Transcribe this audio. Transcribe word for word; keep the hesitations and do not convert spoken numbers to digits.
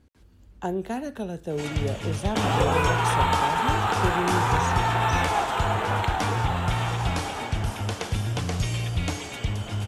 Encara que la teoria és àmpliament acceptada, té limitacions.